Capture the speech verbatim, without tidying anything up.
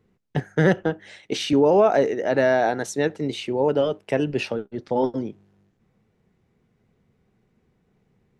الشيواوا. انا انا سمعت ان الشيواوا دوت كلب شيطاني.